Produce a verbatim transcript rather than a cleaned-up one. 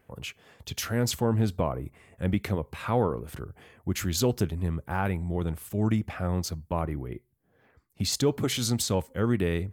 challenge to transform his body and become a power lifter, which resulted in him adding more than forty pounds of body weight. He still pushes himself every day